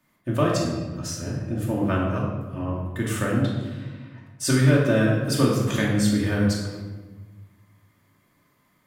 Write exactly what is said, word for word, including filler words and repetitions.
inviting us there in the form of Annabelle, our good friend. So we heard there, as well as the planes, we heard